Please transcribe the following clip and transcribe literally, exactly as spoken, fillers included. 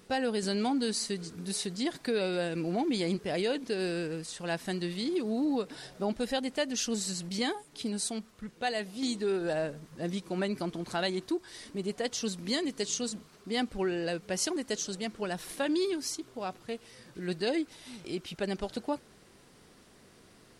Pas le raisonnement de se, de se dire qu'à un moment, mais il y a une période euh, sur la fin de vie où ben, on peut faire des tas de choses bien qui ne sont plus pas la vie de la, la vie qu'on mène quand on travaille et tout, mais des tas de choses bien, des tas de choses bien pour le patient, des tas de choses bien pour la famille aussi, pour après le deuil, et puis pas n'importe quoi.